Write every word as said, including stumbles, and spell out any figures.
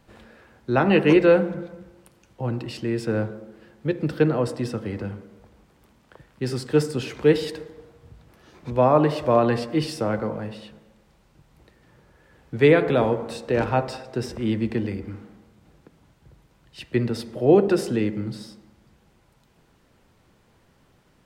Lange Rede und ich lese mittendrin aus dieser Rede. Jesus Christus spricht: Wahrlich, wahrlich, ich sage euch, wer glaubt, der hat das ewige Leben. Ich bin das Brot des Lebens.